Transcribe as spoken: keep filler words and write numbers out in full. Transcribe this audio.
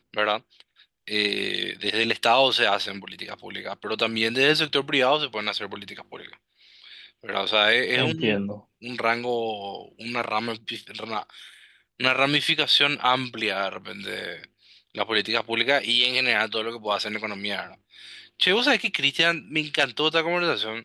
¿verdad? Eh, desde el Estado se hacen políticas públicas, pero también desde el sector privado se pueden hacer políticas públicas, ¿verdad? O sea, es, es un, Entiendo. un rango, una rama, una, una ramificación amplia de repente de las políticas públicas y en general todo lo que pueda hacer en economía, ¿verdad? Che, vos sabés que, Cristian, me encantó esta conversación.